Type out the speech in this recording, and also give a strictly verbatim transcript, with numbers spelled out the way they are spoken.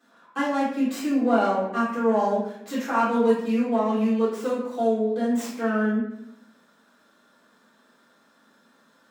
I like you too well, after all, to travel with you while you look so cold and stern.